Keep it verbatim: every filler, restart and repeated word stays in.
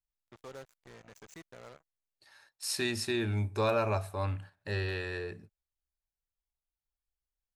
sus horas que necesita, ¿verdad? Sí, sí, toda la razón. Eh,